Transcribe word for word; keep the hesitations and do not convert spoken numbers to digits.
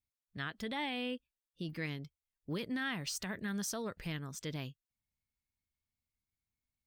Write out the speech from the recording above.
Not today, he grinned. Whit and I are starting on the solar panels today.